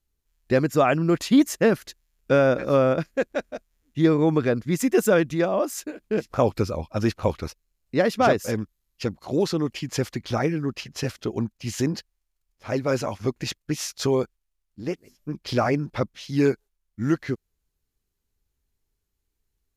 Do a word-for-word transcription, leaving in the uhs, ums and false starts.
der mit so einem Notizheft äh, äh, hier rumrennt. Wie sieht das bei dir aus? Ich brauche das auch. Also ich brauche das. Ja, ich weiß. Ich habe ähm, hab große Notizhefte, kleine Notizhefte und die sind teilweise auch wirklich bis zur letzten kleinen Papierlücke